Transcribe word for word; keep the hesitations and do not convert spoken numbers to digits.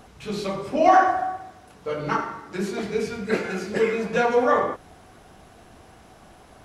to support the not. This is this is this is what this devil wrote.